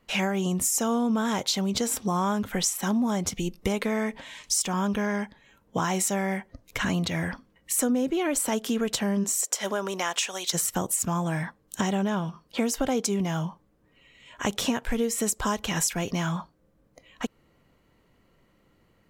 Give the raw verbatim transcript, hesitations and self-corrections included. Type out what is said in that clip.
carrying so much, and we just long for someone to be bigger, stronger, wiser, kinder. So maybe our psyche returns to when we naturally just felt smaller. I don't know. Here's what I do know. I can't produce this podcast right now.